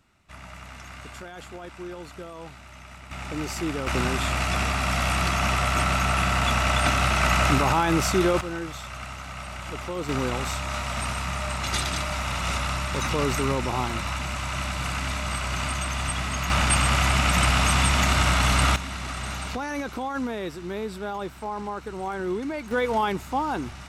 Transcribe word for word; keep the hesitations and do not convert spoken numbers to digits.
The trash wipe wheels go and the seat openers. And behind the seat openers, the closing wheels that close the row behind. Planning a corn maze at Maze Valley Farm Market Winery. We make great wine fun.